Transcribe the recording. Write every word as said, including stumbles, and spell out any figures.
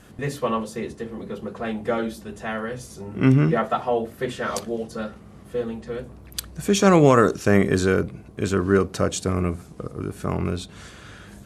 This one, obviously, it's different because McClane goes to the terrorists, and mm-hmm. you have that whole fish out of water feeling to it. The fish out of water thing is a is a real touchstone of, of the film. There's